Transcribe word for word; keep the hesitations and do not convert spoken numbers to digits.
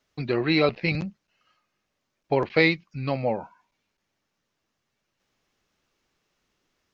The Real Thing por Faith No More.